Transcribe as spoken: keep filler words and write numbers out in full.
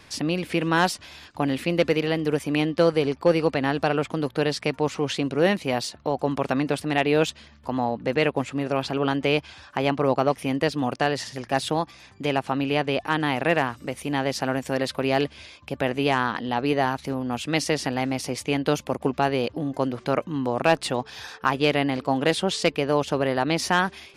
mil firmas con el fin de pedir el endurecimiento del Código Penal para los conductores que por sus imprudencias o comportamientos temerarios como beber o consumir drogas al volante hayan provocado accidentes mortales. Es el caso de la familia de Ana Herrera, vecina de San Lorenzo del Escorial, que perdía la vida hace unos meses en la eme seiscientos por culpa de un conductor borracho. Ayer en el Congreso se quedó sobre la mesa